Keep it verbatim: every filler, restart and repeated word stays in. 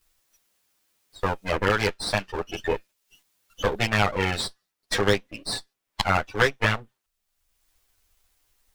So yeah, they're already at the center, which is good. So what we'll do now is to rate these. Uh, to rate them,